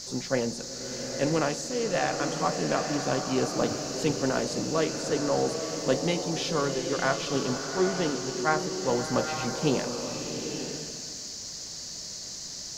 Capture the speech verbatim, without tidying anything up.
in transit. And when I say that, I'm talking about these ideas like synchronizing light signals, like making sure that you're actually improving the traffic flow as much as you can.